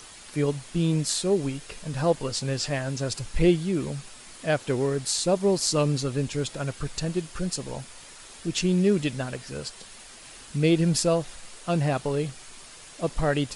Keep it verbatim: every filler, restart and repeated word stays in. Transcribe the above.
feel being so weak and helpless in his hands as to pay you, afterwards, several sums of interest on a pretended principal, which he knew did not exist, made himself, unhappily, a party to